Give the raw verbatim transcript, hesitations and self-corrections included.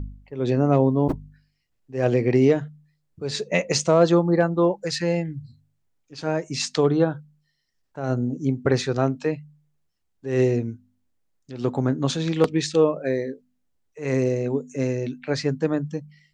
que lo llenan a uno de alegría. Pues eh, estaba yo mirando ese, esa historia tan impresionante de, del documento. No sé si lo has visto eh, eh, eh, recientemente